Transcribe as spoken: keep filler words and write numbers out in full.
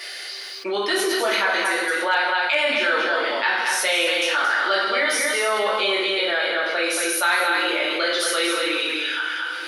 Well, this is what happens if you're black and you're a woman at the same time. Like, we're still in, in, a, in a place societally and legislatively